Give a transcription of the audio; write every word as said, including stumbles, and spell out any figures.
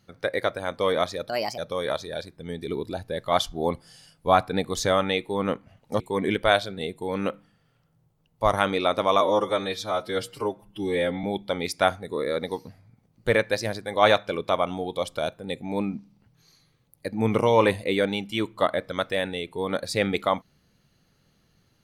että eka tehdään toi asia, toi asia ja toi asia ja sitten myyntiluvut lähtee kasvuun, vaan että niinku se on niinku, niinku ylipäänsä niinku parhaimmillaan tavalla organisaatiostruktuurien muuttamista, niinku, niinku periaatteessa ihan sitten niinku ajattelutavan muutosta, että niinku mun, et mun rooli ei ole niin tiukka, että mä teen niinku semmikampanjaa